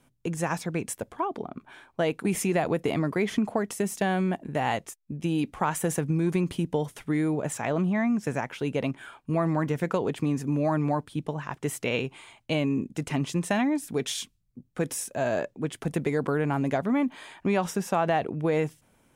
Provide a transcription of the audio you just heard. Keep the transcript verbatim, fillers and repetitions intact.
exacerbates the problem. Like we see that with the immigration court system, that the process of moving people through asylum hearings is actually getting more and more difficult, which means more and more people have to stay in detention centers, which puts uh, which puts a bigger burden on the government. And we also saw that with